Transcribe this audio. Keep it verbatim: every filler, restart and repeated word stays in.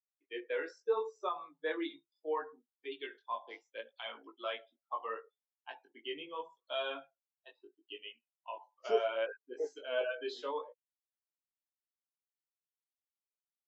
There are still some very important, bigger topics that I would like to cover at the beginning of uh, at the beginning of uh, this uh, this show.